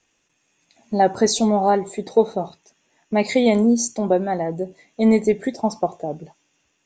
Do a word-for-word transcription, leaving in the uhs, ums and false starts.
La pression morale fut trop forte, Macriannis tomba malade et n'était plus transportable.